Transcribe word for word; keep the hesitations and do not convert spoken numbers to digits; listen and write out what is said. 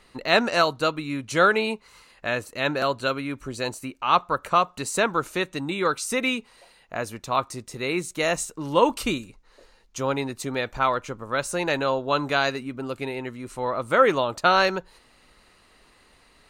M L W Journey, as M L W presents the Opera Cup December fifth in New York City, as we talk to today's guest, Low-Ki, joining the two-man power trip of wrestling. I know one guy that you've been looking to interview for a very long time.